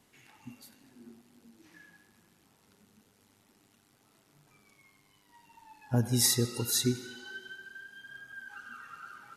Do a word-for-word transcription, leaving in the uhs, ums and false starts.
حدیث قدسی